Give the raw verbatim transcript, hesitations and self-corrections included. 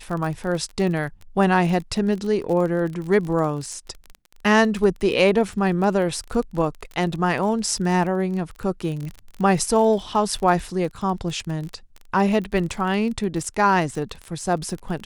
for my first dinner when I had timidly ordered rib roast. And with the aid of my mother's cookbook and my own smattering of cooking, my sole housewifely accomplishment, I had been trying to disguise it for subsequent